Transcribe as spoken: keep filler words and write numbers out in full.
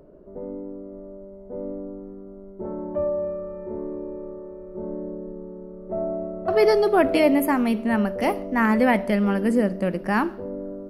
അപ്പോൾ ഇതൊന്ന് പൊട്ടി വരുന്ന സമയത്ത് നമുക്ക് നാല് വറ്റൽമുളക് ചേർത്ത് കൊടുക്കാം.